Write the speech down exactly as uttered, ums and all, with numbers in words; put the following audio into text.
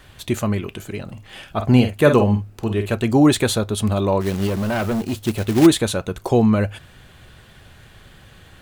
till familjeåterförening. Att neka dem på det kategoriska sättet som den här lagen ger, men även icke-kategoriska sättet kommer